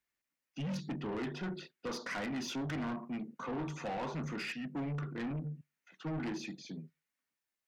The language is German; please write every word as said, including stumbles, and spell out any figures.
Dies bedeutet, dass keine sogenannten Code-Phasenverschiebungen zulässig sind.